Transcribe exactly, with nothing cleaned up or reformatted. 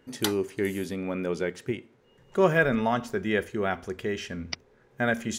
to if you're using Windows X P. Go ahead and launch the D F U application, and if you